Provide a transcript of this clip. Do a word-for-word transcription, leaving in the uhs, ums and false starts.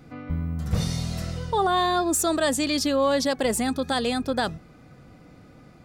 Olá, o Som Brasília de hoje apresenta o talento da